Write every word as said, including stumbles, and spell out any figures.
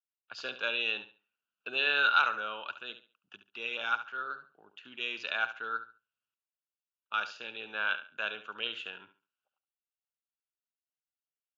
I sent that in, and then I don't know. I think the day after or two days after I sent in that that information,